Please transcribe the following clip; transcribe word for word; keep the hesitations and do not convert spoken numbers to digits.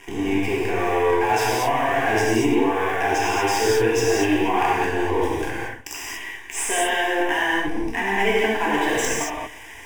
You can go as far, as deep, or as high surface as you want, and then go from there. So, um, I'm a medical oncologist.